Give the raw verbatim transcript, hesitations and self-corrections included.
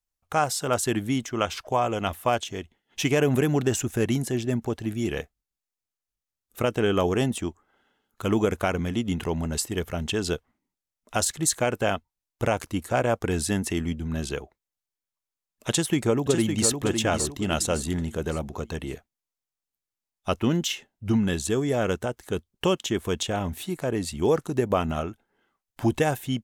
acasă, la serviciu, la școală, în afaceri și chiar în vremuri de suferință și de împotrivire. Fratele Laurențiu, călugăr carmelit dintr-o mănăstire franceză, a scris cartea Practicarea prezenței lui Dumnezeu. Acestui călugăr îi displăcea rutina sa zilnică de la bucătărie. Atunci, Dumnezeu i-a arătat că tot ce făcea în fiecare zi, oricât de banal, putea fi